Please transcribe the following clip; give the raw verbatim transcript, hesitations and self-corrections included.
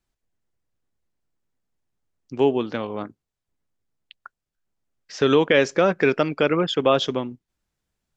वो बोलते हैं भगवान। श्लोक है इसका, कृतम कर्म शुभाशुभम।